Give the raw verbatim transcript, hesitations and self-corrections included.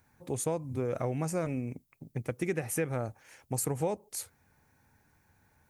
قصاد، او مثلا انت بتيجي تحسبها مصروفات